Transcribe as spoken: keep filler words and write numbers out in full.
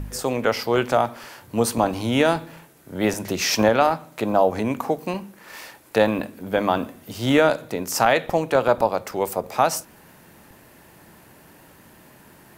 Verletzungen der Schulter muss man hier wesentlich schneller genau hingucken, denn wenn man hier den Zeitpunkt der Reparatur verpasst,